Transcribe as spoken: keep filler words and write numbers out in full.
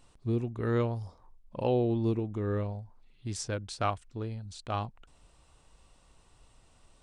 "Little girl, oh, little girl," he said softly and stopped.